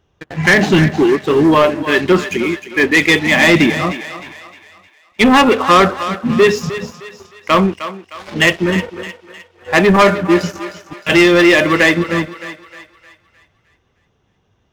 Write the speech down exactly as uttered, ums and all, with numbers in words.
friends in foods or who are in the industry, they, they gave me an idea. You have heard this term, Netman? Have you heard this very, very advertisement?